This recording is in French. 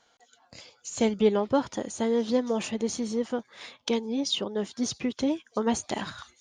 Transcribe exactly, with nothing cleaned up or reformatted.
Selby l'emporte, sa neuvième manche décisive gagnée sur neuf disputées au Masters.